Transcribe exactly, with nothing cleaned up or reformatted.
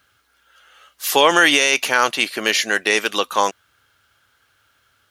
Former Yei County Commissioner David Lecompte